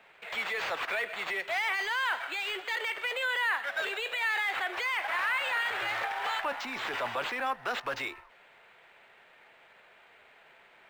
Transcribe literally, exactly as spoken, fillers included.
कीजिए, सब्सक्राइब कीजिए। ए हेलो, ये इंटरनेट पे नहीं हो रहा, टीवी पे आ रहा है, समझे? यार पच्चीस सितंबर से रात दस बजे।